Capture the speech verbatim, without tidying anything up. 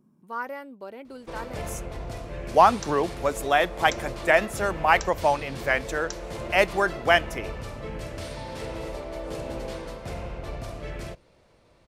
वाऱ्यान बरें डुलतालें. One group was led by condenser microphone inventor Edward Wente.